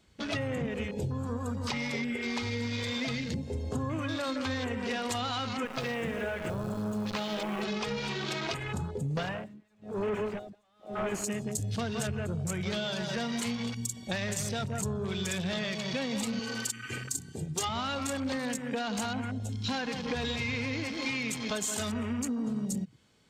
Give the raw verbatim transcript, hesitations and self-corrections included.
तेरी पूछी फूल में जवाब तेरा ढूंढा, मैं पूछा से फलक हो या ज़मीं, ऐसा फूल है कहीं। बाग ने कहा हर कली की कसम,